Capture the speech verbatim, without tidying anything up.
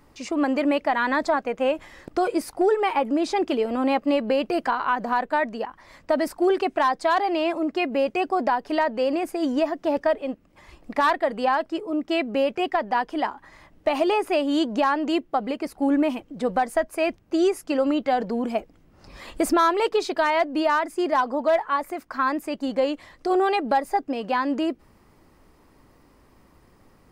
शिशु मंदिर में कराना चाहते थे, तो स्कूल में एडमिशन के लिए उन्होंने अपने बेटे का आधार कार्ड दिया। तब स्कूल के प्राचार्य ने उनके बेटे को दाखिला देने से यह कहकर इनकार कर दिया कि उनके बेटे का दाखिला पहले से ही ज्ञानदीप पब्लिक स्कूल में है, जो बरसत से तीस किलोमीटर दूर है। इस मामले की शिकायत बीआरसी राघोगढ़ आसिफ खान से की गई, तो उन्होंने बरसत में ज्ञानदीप